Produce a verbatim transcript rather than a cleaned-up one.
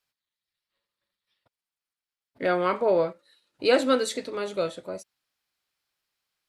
É uma boa. E as bandas que tu mais gosta, quais?